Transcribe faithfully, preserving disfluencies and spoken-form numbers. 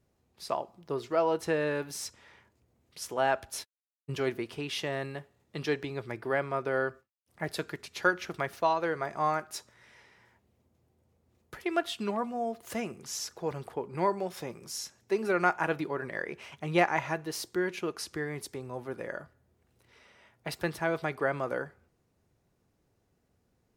saw those relatives, slept, enjoyed vacation, enjoyed being with my grandmother. I took her to church with my father and my aunt. Pretty much normal things, quote unquote, normal things. Things that are not out of the ordinary. And yet I had this spiritual experience being over there. I spent time with my grandmother.